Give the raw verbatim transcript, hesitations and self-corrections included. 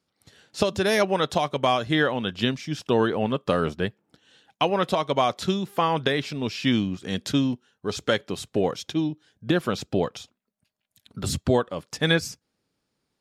So today I want to talk about, here on the Gym Shoe Story on a Thursday, I want to talk about two foundational shoes in two respective sports, two different sports, the sport of tennis